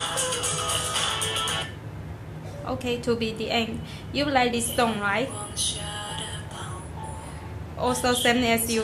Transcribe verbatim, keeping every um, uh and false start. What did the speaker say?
Okay, to be the end. You like this song, right? Also same as you.